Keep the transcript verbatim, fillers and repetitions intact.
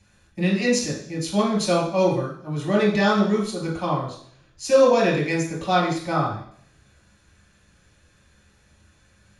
In an instant he had swung himself over and was running down the roofs of the cars, silhouetted against the cloudy sky.